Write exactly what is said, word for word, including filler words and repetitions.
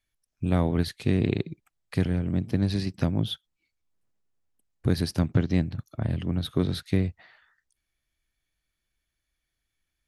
labores que, que realmente necesitamos, pues se están perdiendo. Hay algunas cosas que